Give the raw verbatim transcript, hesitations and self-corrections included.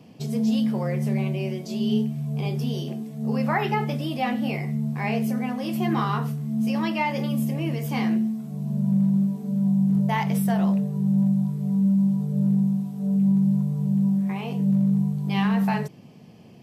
which is a G chord, so we're going to do the G and a D. Well, we've already got the D down here, alright, so we're going to leave him off. So the only guy that needs to move is him. That is subtle. Alright, now if I'm